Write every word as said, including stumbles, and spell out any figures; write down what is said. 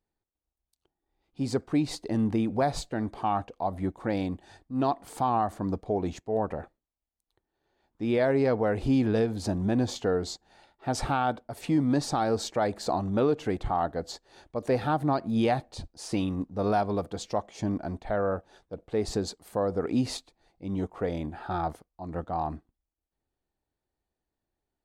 He's a priest in the western part of Ukraine, not far from the Polish border. The area where he lives and ministers has had a few missile strikes on military targets, but they have not yet seen the level of destruction and terror that places further east in Ukraine have undergone.